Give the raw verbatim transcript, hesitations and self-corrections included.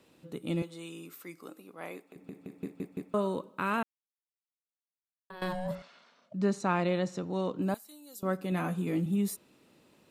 the energy frequently, right? So I decided, I said, well, nothing is working out here in Houston.